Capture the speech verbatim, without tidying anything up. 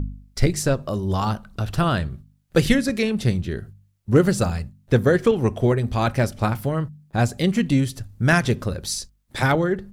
takes up a lot of time. But here's a game changer. Riverside, the virtual recording podcast platform, has introduced Magic Clips, powered